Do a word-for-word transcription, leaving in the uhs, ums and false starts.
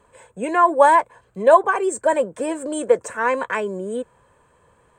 You know what? Nobody's going to give me the time I need